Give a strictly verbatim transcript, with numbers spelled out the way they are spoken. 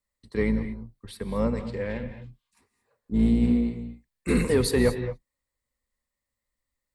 de treino por semana, que é, e eu seria